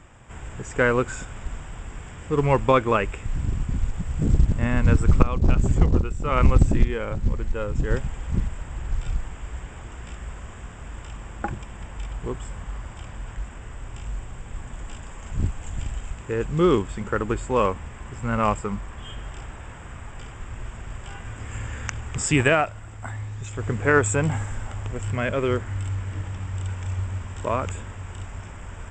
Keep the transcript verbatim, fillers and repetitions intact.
This guy looks a little more bug-like. And as the cloud passes over the sun, let's see uh, what it does here. Whoops. It moves incredibly slow. Isn't that awesome? We'll see that just for comparison with my other spot.